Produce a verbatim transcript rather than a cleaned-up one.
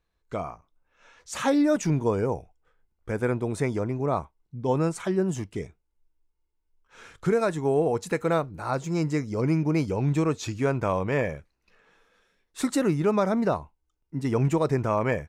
살려준 거예요. 베테랑 동생 연인구나. 너는 살려줄게. 그래가지고 어찌됐거나 나중에 이제 연인군이 영조로 즉위한 다음에 실제로 이런 말 합니다. 이제 영조가 된 다음에